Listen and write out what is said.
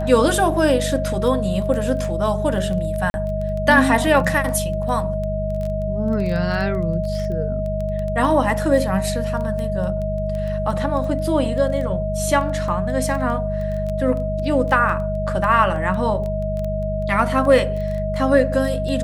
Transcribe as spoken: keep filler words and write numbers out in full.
有的时候会是土豆泥，或者是土豆，或者是米饭，但还是要看情况的。哦，原来如此。然后我还特别喜欢吃他们那个，哦，他们会做一个那种香肠，那个香肠就是又大可大了，然后，然后它会，它会跟一种